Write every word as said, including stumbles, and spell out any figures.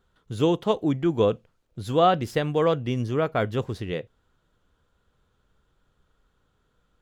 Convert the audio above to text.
যৌথ উদ্যোগত যোৱা ডিচেম্বৰত দিনযোৰা কাৰ্যসূচীৰে